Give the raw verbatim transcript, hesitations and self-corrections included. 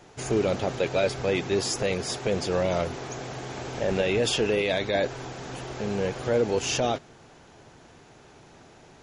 food on top of that glass plate, this thing spins around. And uh, yesterday I got an incredible shock.